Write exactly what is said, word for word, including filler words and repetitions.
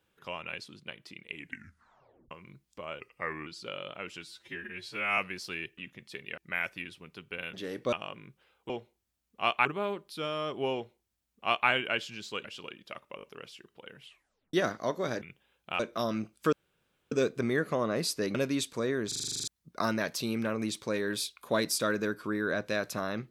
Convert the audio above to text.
colonized was nineteen eighty. Um, but I was uh, I was just curious. And obviously, you continue. Matthews went to Ben. Jay, but um, well, uh, what about uh, well, I I should just let I should let you talk about the rest of your players. Yeah, I'll go ahead. Uh, but um, for the the Miracle on Ice thing, none of these players on that team, none of these players quite started their career at that time.